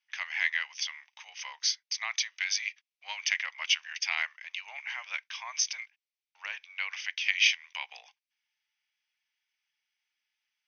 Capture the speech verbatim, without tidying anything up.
come hang out with some cool folks. It's not too busy, won't take up much of your time, and you won't have that constant red notification bubble.